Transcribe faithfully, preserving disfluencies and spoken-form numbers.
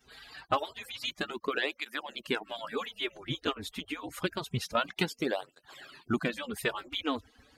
a rendu visite à nos collègues Véronique Herman et Olivier Mouly dans le studio Fréquence Mistral Castellane. L'occasion de faire un bilan